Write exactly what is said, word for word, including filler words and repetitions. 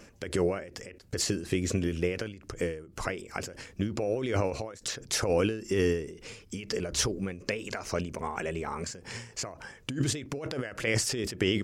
der gjorde, at, at partiet fik sådan lidt latterligt øh, præg. Altså, Nye Borgerlige har jo højst tollet øh, et eller to mandater fra Liberal Alliance. Så dybest set burde der være plads til, til begge